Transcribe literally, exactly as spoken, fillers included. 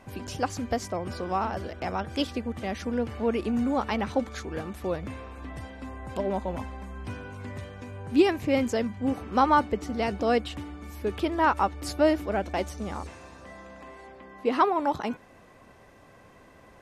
wie Klassenbester und so war. Also er war richtig gut in der Schule, wurde ihm nur eine Hauptschule empfohlen. Warum auch immer. Wir empfehlen sein Buch Mama, bitte lern Deutsch für Kinder ab zwölf oder dreizehn Jahren. Wir haben auch noch ein